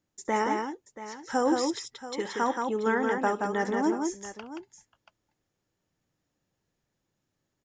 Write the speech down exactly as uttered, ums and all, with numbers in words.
that supposed to help you learn about the Netherlands?